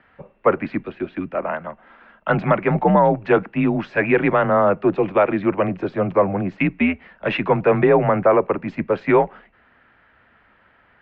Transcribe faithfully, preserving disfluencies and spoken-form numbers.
participació ciutadana. Ens marquem com a objectiu seguir arribant a tots els barris i urbanitzacions del municipi, així com també augmentar la participació